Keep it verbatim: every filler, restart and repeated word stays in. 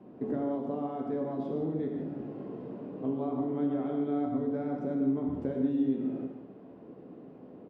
وطاعة رسولك. اللهم اجعلنا هداة مهتدين